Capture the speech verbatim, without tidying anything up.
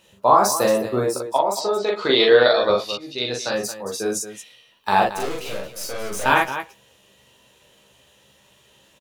Boston, who is also the creator of a few data science courses at DataCamp. So Zach